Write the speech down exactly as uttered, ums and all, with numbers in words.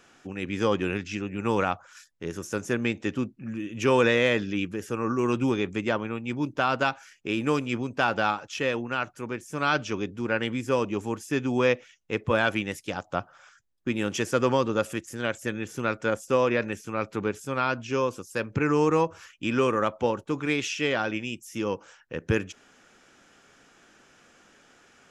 un episodio nel giro di un'ora, eh, sostanzialmente tu, Joel e Ellie sono loro due che vediamo in ogni puntata, e in ogni puntata c'è un altro personaggio che dura un episodio, forse due, e poi alla fine schiatta. Quindi non c'è stato modo di affezionarsi a nessun'altra storia, a nessun altro personaggio, sono sempre loro, il loro rapporto cresce all'inizio eh, per